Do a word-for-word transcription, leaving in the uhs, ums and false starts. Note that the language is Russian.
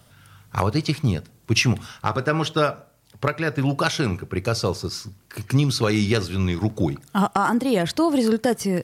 А вот этих нет. Почему? А потому что проклятый Лукашенко прикасался к ним своей язвенной рукой. А, а, Андрей, а что в результате